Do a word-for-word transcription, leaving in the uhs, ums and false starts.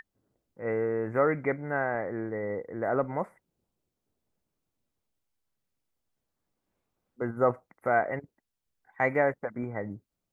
آه، جار الجبنة اللي, اللي قلب مصر. بالظبط، فانت حاجة شبيهة دي.